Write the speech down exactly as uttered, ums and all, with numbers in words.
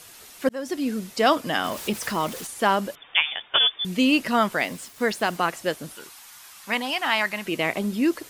For those of you who don't know, it's called Sub, the conference for sub box businesses. Renee and I are going to be there, and you could